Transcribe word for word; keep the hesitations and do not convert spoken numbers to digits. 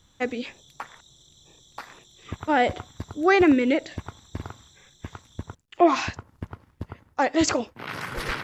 Abby. But wait a minute. Oh, all right, let's go.